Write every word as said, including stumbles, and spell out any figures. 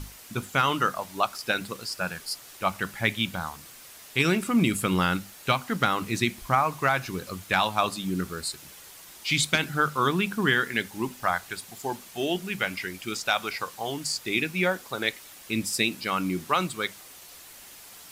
the founder of Lux Dental Aesthetics, Doctor Peggy Bound. Hailing from Newfoundland, Doctor Bound is a proud graduate of Dalhousie University. She spent her early career in a group practice before boldly venturing to establish her own state-of-the-art clinic in Saint John, New Brunswick,